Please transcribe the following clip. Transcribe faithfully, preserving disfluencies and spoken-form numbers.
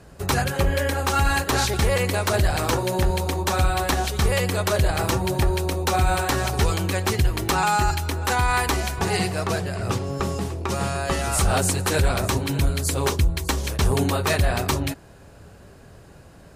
Shige gaba da awo baya, shige gaba da awo baya, wanga jinin mata ne, shige gaba da awo baya. Sa sutura mun sau, da dau magana